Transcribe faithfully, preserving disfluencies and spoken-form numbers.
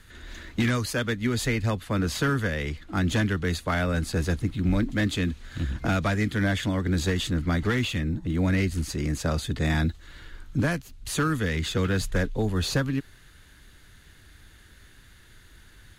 You know, Seb, at U S A I D helped fund a survey on gender-based violence, as I think you mentioned, mm-hmm. uh, by the International Organization of Migration, a U N agency in South Sudan. That survey showed us that over seventy